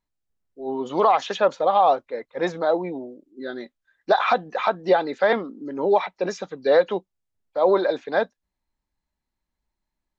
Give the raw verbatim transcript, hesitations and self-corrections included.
وظهوره على الشاشه بصراحه ك- كاريزما قوي، ويعني لا حد حد يعني فاهم من هو حتى لسه في بداياته في اول الالفينات.